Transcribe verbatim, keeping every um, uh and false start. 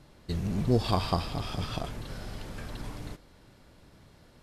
哇哈哈哈哈哈。